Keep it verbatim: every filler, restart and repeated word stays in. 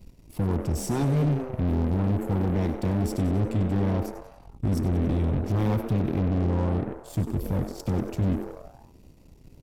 forty-seven, and your one quarterback dynasty rookie draft. He's going to be undrafted in your Superflex start treat.